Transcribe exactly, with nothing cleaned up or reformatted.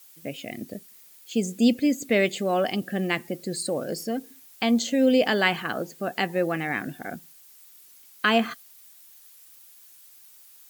efficient. She's deeply spiritual and connected to Source, and truly a lighthouse for everyone around her. I